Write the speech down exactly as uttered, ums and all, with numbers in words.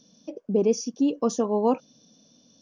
Bereziki oso gogor.